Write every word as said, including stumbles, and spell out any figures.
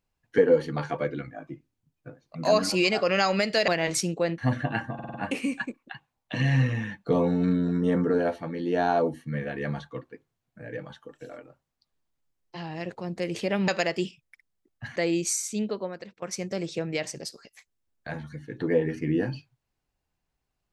Pero si más capaz te lo envía a ti. O si viene con un aumento, de, bueno, el cincuenta. Con un miembro de la familia, uf, me daría más corte. Me daría más corte, la verdad. A ver, ¿cuánto eligieron para ti? treinta y cinco coma tres por ciento eligió enviárselo a su jefe. A su jefe. ¿Tú qué elegirías?